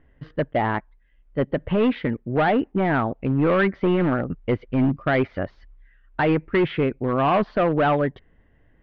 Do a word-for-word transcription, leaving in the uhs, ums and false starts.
the fact that the patient right now in your exam room is in crisis. I appreciate we're all so well attuned